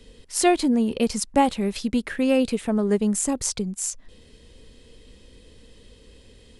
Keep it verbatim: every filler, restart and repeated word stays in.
Certainly it is better if he be created from a living substance.